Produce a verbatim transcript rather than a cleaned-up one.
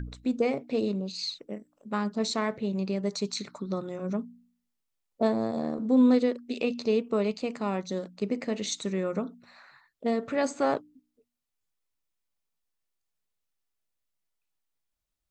Bir de peynir. Eee, ben kaşar peyniri ya da çeçil kullanıyorum. Eee, bunları bir ekleyip böyle kek harcı gibi karıştırıyorum. Eee, pırasa